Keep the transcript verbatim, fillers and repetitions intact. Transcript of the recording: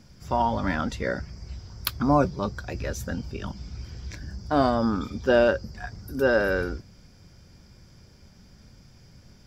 fall around here. More look, I guess, than feel. Um, the, the